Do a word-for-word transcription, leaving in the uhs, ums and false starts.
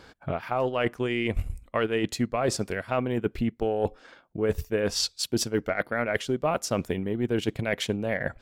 Uh, how likely are they to buy something? Or how many of the people with this specific background actually bought something? Maybe there's a connection there.